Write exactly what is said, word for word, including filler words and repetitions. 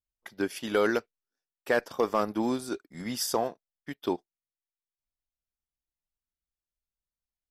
de Filol, quatre-vingt-douze, huit cents, Puteaux